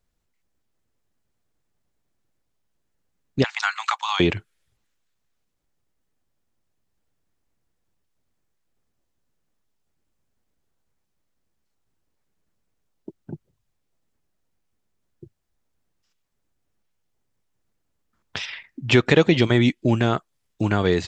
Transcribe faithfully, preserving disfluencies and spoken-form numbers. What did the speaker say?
Y al final nunca pudo ir. Yo creo que yo me vi una, una vez